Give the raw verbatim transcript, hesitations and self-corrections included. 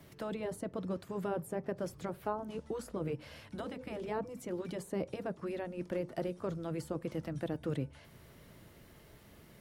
Вторија се подготвуваат за катастрофални услови, додека илјадници луѓе се евакуирани пред рекордно високите температури.